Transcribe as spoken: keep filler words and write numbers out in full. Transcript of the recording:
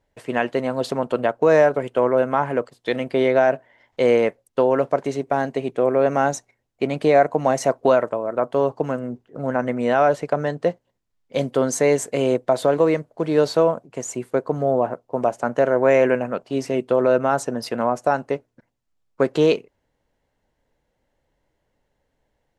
Al final tenían ese montón de acuerdos y todo lo demás a lo que tienen que llegar eh, todos los participantes y todo lo demás, tienen que llegar como a ese acuerdo, ¿verdad? Todos como en, en unanimidad básicamente. Entonces eh, pasó algo bien curioso que sí fue como ba- con bastante revuelo en las noticias y todo lo demás, se mencionó bastante, fue que